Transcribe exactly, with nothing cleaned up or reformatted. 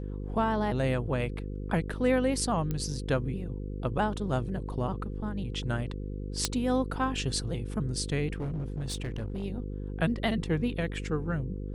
While I lay awake, I clearly saw Missus W, about eleven o'clock upon each night, steal cautiously from the stateroom of Mister W and enter the extra room,